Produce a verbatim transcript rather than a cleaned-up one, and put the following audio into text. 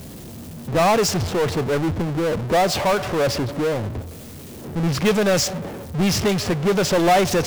God is the source of everything good. God's heart for us is good. And he's given us these things to give us a life that's